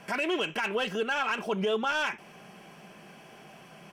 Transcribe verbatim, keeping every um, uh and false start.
ครั้งนี้ไม่เหมือนกันเว้ยคือหน้าร้านคนเยอะมาก